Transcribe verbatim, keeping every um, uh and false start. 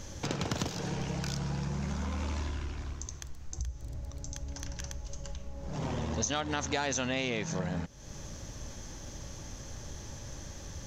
There's not enough guys on A A for him.